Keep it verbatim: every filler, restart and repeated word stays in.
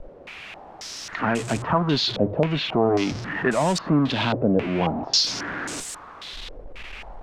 I, I tell this I tell this story, it all seemed to happen at once.